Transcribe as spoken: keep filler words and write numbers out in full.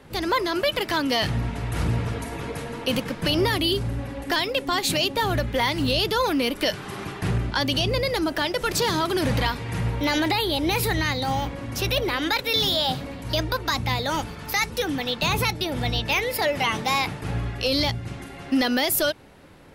தனமா நம்பிட்டு இருக்காங்க. இதுக்கு பின்னாடி கண்டிப்பா ஸ்வேதாவோட பிளான் ஏதோ ஒண்ணு இருக்கு. அது என்னன்னு நம்ம கண்டுபிடிச்சே ஆகணும் ருத்ரா. நம்ம தான் என்ன சொன்னாலும் சித்தி நம்பறது இல்லையே. எப்ப பார்த்தாலும் சத்தியம் பண்ணிட்டேன் சத்தியம் பண்ணிட்டேன்னு சொல்றாங்க. இல்ல நம்ம சொல்